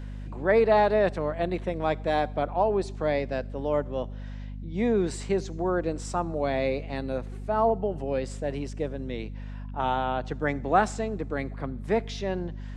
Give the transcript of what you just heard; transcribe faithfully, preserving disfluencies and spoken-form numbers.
great at it or anything like that, but always pray that the Lord will use his word in some way and the fallible voice that he's given me uh, to bring blessing, to bring conviction,